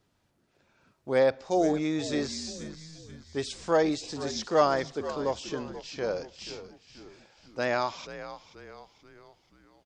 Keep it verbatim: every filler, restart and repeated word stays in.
where Paul uses this phrase to describe the Colossian church. They are